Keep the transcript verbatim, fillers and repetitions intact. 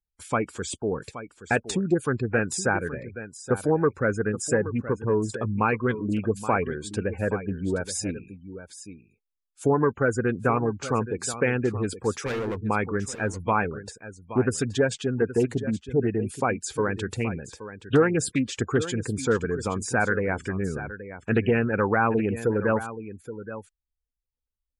Fight for Sport. At two different events Saturday, the former president said he proposed a migrant league of fighters to the head of the U F C. Former President Donald Trump expanded his portrayal of migrants as violent, with a suggestion that they could be pitted in fights for entertainment. During a speech to Christian conservatives on Saturday afternoon, and again at a rally in Philadelphia,